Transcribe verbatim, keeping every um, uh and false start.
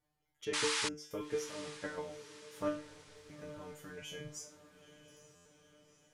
Jacobson's focus on apparel, fine and home furnishings.